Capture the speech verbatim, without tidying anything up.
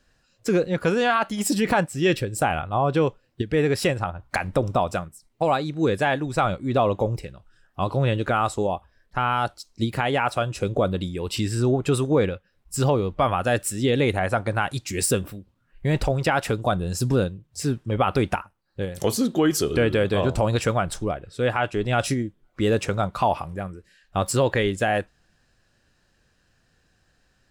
这个可是因为他第一次去看职业拳赛啦，然后就也被这个现场感动到这样子。后来伊布也在路上有遇到了宫田哦，然后宫田就跟他说啊，他离开亚川拳馆的理由其实就是为了之后有办法在职业擂台上跟他一决胜负，因为同一家拳馆的人是不能是没办法对打，对，哦，是规则的，对对对，哦，就同一个拳馆出来的，所以他决定要去别的拳馆靠行这样子，然后之后可以在